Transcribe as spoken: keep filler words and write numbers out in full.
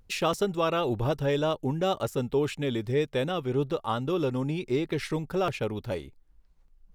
શાસન દ્વારા ઊભા થયેલા ઊંડા અસંતોષને લીધે તેના વિરુદ્ધ આંદોલનોની એક શૃંખલા શરૂ થઈ.